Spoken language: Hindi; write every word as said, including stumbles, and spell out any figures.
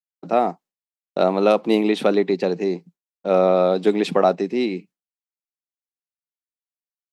था। अ, मतलब अपनी इंग्लिश वाली टीचर थी, अ, जो इंग्लिश पढ़ाती थी।